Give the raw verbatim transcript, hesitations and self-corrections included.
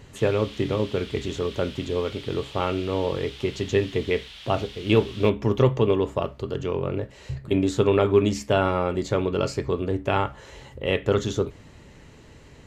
Anzianotti no, perché ci sono tanti giovani che lo fanno e che c'è gente che par- io non- purtroppo non l'ho fatto da giovane, quindi sono un agonista, diciamo, della seconda età, eh, però ci sono